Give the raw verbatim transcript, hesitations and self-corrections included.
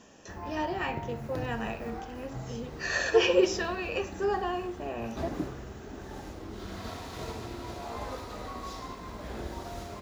Yeah, then I kaypoh then I'm like, uh, can I see? Then he show me, it's so nice eh.